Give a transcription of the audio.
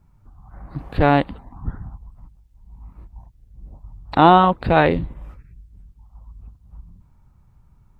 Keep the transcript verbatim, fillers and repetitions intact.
Ok. Ah, ok.